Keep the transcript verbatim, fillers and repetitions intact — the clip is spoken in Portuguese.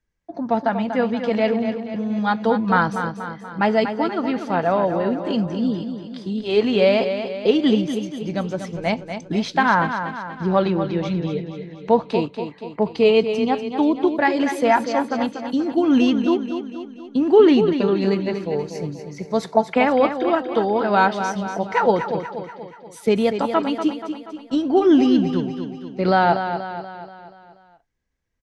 O comportamento eu vi que ele era um, um ator massa, mas aí quando eu vi o Farol, eu entendi que ele é A-list, digamos assim, né? Lista A de Hollywood hoje em dia. Por quê? Porque tinha tudo para ele ser absolutamente engolido, engolido pelo Willem Dafoe. Assim. Se fosse qualquer outro ator, eu acho assim, qualquer outro, seria totalmente engolido pela